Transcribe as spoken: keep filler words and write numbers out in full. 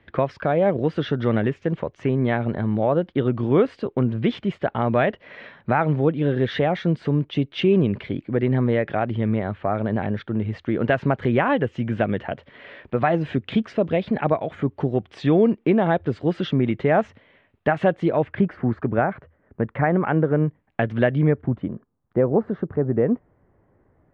Politkovskaja, russische Journalistin, vor zehn Jahren ermordet. Ihre größte und wichtigste Arbeit waren wohl ihre Recherchen zum Tschetschenienkrieg. Über den haben wir ja gerade hier mehr erfahren in einer Stunde History. Und das Material, das sie gesammelt hat, Beweise für Kriegsverbrechen, aber auch für Korruption innerhalb des russischen Militärs, das hat sie auf Kriegsfuß gebracht mit keinem anderen als Wladimir Putin. Der russische Präsident